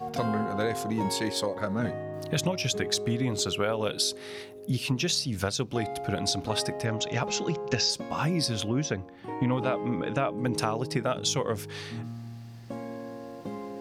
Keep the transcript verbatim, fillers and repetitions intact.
turn around to the referee and say, sort him out. It's not just the experience as well, it's you can just see visibly, to put it in simplistic terms, he absolutely despises losing. You know, that that mentality, that sort of